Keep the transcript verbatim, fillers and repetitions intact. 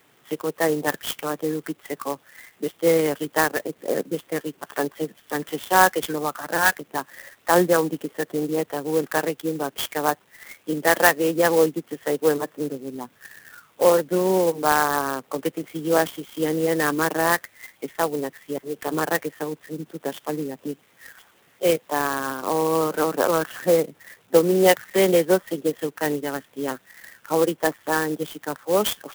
eta indar pixka bat edukitzeko beste herritar beste herritar frantsesak, eslovakarrak eta talde handik izaten dira eta gu elkarrekin ba pixka bat indarra gehiago iritze zaigu ematen dugula. Ordu, ba, kompetizioa hasi zianean hamarrak ezagunak zianik, hamarrak ezagutzen ditut aspaldigatik. Eta hor, hor, hor, dominak zen edo zein zeukan irabaztia. Favorita zen Jessica Fox,